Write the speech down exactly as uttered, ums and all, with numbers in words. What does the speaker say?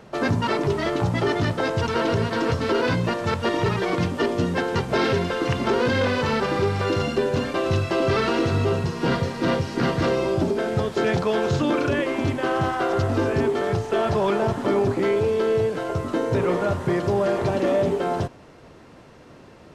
Con su reina, empezado la fue un gil, pero rápido el caer.